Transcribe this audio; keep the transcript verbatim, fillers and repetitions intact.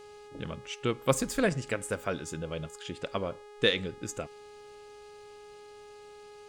jemand stirbt. Was jetzt vielleicht nicht ganz der Fall ist in der Weihnachtsgeschichte, aber der Engel ist da.